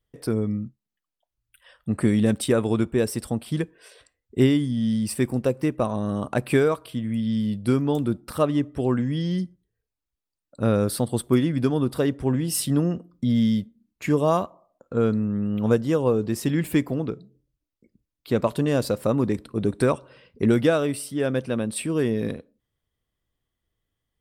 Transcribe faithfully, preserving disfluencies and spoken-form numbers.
Euh, donc euh, il a un petit havre de paix assez tranquille. Et il se fait contacter par un hacker qui lui demande de travailler pour lui, euh, sans trop spoiler, il lui demande de travailler pour lui, sinon il tuera, euh, on va dire, des cellules fécondes qui appartenaient à sa femme, au, dec- au docteur. Et le gars a réussi à mettre la main dessus et